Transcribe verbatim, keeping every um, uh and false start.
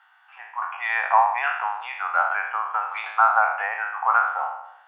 Porque aumenta o nível da pressão sanguínea nas artérias do coração.